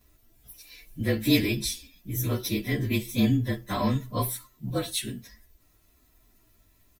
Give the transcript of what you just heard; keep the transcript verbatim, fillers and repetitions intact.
The village is located within the Town of Birchwood.